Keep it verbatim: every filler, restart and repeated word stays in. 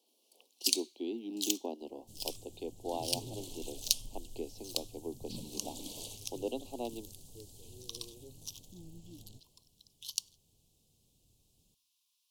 기독교의 윤리관으로 어떻게 보아야 하는지를 함께 생각해 볼 것입니다. 오늘은 하나님